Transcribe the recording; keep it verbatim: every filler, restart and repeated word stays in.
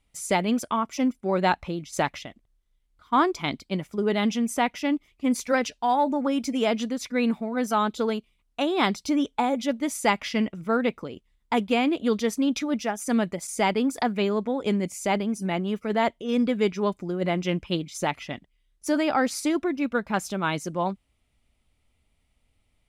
settings option for that page section. Content in a Fluid Engine section can stretch all the way to the edge of the screen horizontally and to the edge of the section vertically. Again, you'll just need to adjust some of the settings available in the settings menu for that individual Fluid Engine page section. So they are super duper customizable.